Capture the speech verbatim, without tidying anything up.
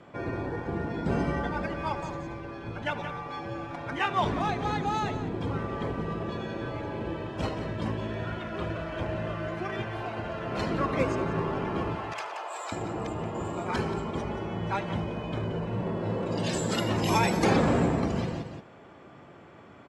Andiamo! Andiamo! Vai, vai, vai! Sono presi! Avanti! Dai! Vai!